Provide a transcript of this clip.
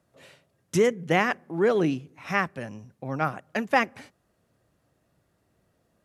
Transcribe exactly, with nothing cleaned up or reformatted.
Did that really happen or not? In fact,